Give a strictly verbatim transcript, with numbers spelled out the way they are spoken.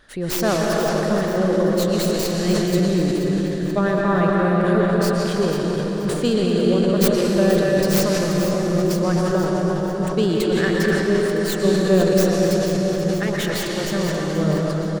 For yourselves, becoming almost useless and able to move, by and by growing hopeless and pure, and feeling that one must be a burden to someone one's lifelong, would be to an active, willful, strong girl of seventeen, anxious to pass on in the world.